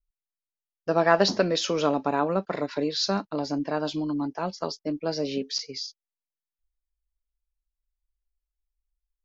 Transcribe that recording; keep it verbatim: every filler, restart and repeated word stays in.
De vegades també s'usa la paraula per referir-se a les entrades monumentals dels temples egipcis.